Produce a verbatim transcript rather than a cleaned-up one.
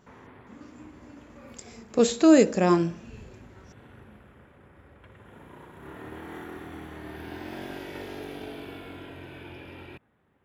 пустой экран